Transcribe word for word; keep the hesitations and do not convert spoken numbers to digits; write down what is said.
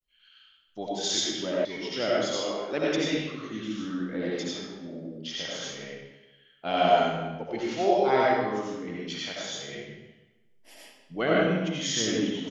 four to six reps or stretch. So let me take you quickly through a typical chest game. Um, but before I go through a chest game, when would you say